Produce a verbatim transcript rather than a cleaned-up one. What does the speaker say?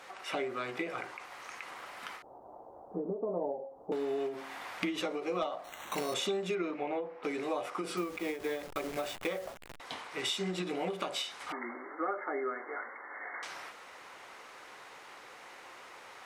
幸いである。元のギリシャ語ではこの信じる者というのは複数形でありまして、信じる者たちは幸いである。